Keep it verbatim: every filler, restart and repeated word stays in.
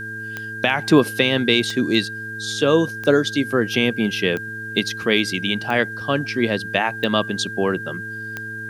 Back to a fan base who is so thirsty for a championship, it's crazy. The entire country has backed them up and supported them.